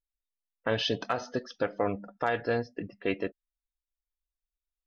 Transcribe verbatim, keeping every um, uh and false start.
Ancient Aztecs performed a fire dance dedicated